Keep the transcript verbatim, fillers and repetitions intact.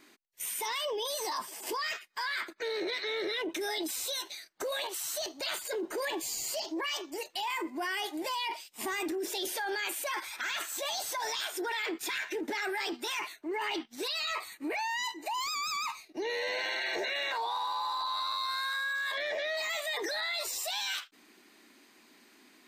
Sign me the fuck up! Mm-hmm, good shit! Good shit! That's some good shit right there, right there! If I do say so myself, I say so! That's what I'm talking about right there! Right there! Right there! Mm-hmm. Oh, mm-hmm. That's a good shit!